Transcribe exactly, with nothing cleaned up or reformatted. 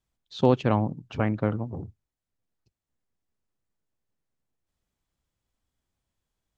सोच रहा हूँ ज्वाइन कर लूँ।